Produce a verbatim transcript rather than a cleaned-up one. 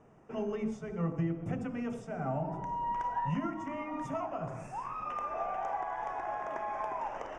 Lead singer of the epitome of sound, Eugene Thomas.